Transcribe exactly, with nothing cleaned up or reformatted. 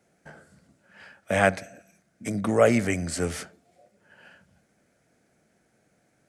They had engravings of